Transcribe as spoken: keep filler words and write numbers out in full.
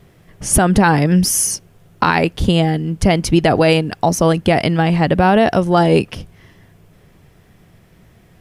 sometimes I can tend to be that way and also like get in my head about it of like,